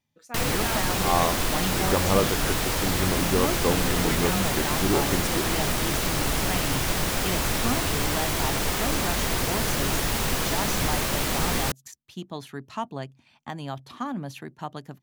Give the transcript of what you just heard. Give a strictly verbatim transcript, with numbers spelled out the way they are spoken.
A jakmile tak to můžeme udělat to, můžeme udělat budu ofinsky. People's Republic and the Autonomous Republic of